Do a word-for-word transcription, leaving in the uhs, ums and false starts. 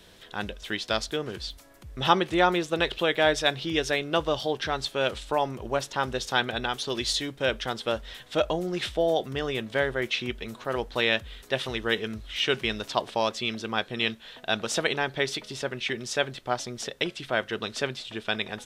and three star skill moves. Mohamed Diame is the next player, guys, and he is another Hull transfer from West Ham this time. An absolutely superb transfer for only four million. Very, very cheap. Incredible player. Definitely rate him. Should be in the top four teams, in my opinion. Um, but seventy-nine pace, sixty-seven shooting, seventy passing, eighty-five dribbling, seventy-two defending, and